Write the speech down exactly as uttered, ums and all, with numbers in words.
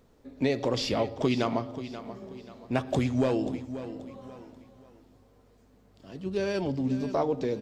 ne ngoro ciao kuinama na kuigua uri ajuge we muthuri tutagute